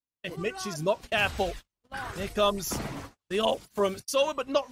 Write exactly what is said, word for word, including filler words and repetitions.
Mitch is not careful. Here comes the ult from Solo, but not